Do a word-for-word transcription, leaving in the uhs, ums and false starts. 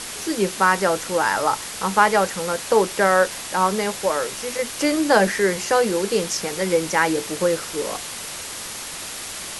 自己发酵出来了，然后发酵成了豆汁儿。然后那会儿其实真的是稍有点钱的人家也不会喝。